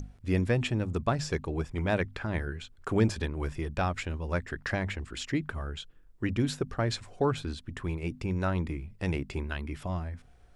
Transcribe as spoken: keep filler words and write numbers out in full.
The invention of the bicycle with pneumatic tires, coincident with the adoption of electric traction for streetcars, reduced the price of horses between eighteen ninety and eighteen ninety-five.